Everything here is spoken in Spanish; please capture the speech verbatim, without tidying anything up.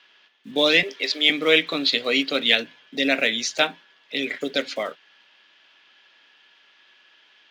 Boden es miembro del consejo editorial de la revista El Rutherford.